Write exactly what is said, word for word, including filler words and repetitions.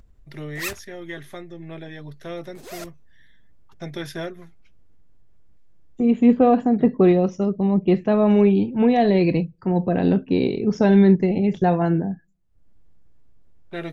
controversia o que al fandom no le había gustado tanto, tanto ese álbum. Sí, sí, fue bastante curioso, como que estaba muy, muy alegre, como para lo que usualmente es la banda. Claro,